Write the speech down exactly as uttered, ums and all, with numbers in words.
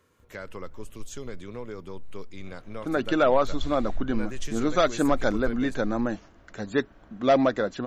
La costruzione di un oleodotto in Nord. Tunda kila wasu suna da kudi ma yanzu za a ce maka lita na mai ka je black market a ce